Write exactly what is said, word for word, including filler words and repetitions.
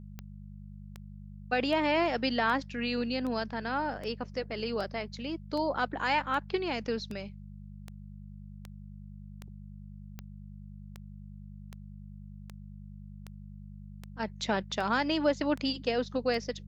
बढ़िया है। अभी लास्ट रियूनियन हुआ था ना, एक हफ्ते पहले ही हुआ था एक्चुअली। तो आप आया, आप क्यों नहीं आए थे उसमें? अच्छा अच्छा, हाँ नहीं वैसे वो ठीक है, उसको कोई ऐसे